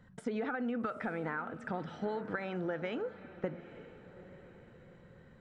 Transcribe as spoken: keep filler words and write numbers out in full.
So you have a new book coming out. It's called Whole Brain Living. The